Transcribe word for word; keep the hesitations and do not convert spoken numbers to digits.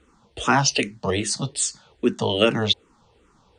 plastic bracelets with the letters